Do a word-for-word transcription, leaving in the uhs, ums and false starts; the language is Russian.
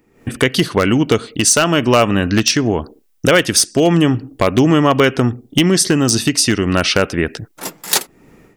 в каких валютах и, самое главное, для чего? Давайте вспомним, подумаем об этом и мысленно зафиксируем наши ответы.